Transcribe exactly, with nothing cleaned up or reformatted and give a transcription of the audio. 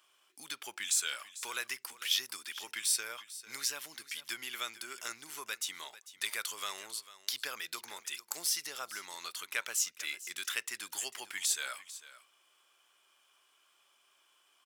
ou de propulseurs. Pour la découpe jet d'eau des propulseurs, nous avons depuis deux mille vingt-deux un nouveau bâtiment, D quatre-vingt-onze, qui permet d'augmenter considérablement notre capacité et de traiter de gros propulseurs.